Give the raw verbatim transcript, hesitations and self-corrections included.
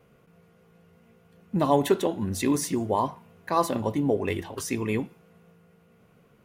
鬧出咗唔少笑話，加上嗰啲無厘頭笑料